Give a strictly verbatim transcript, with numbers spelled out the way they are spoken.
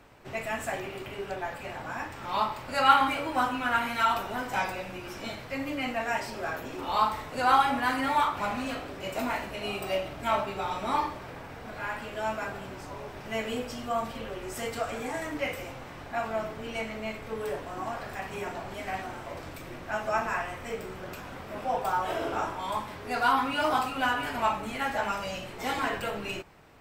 ในการใส่ยูนิคลิวละแค่ไหนวะอ๋อโอเคบ้างพี่กูมาที่มาทำให้เราผมต้องจ่ายเงินดีสิเป็นที่เน้นละใช่ป่ะพี่อ๋อโอเคบ้างมันนั่งกินน้องว่าพี่เดี๋ยวจะมาที่นี่เลยเงาปีบ้างเนาะมันนั่งกินน้องบางทีในวิจีบองคิดเลยเสียจ่อยันเด็ดเลยเราเราวิเลนเน็ตตัวเนาะแต่การที่อย่างนี้ได้มาเราตัวหลายเลยเต็มเลยมันโผล่เบาเลยเนาะอ๋อโอเคบ้างพี่ก็ขอคิวลาพี่ทำแบบนี้เราจะมาไงจะมาตรงนี้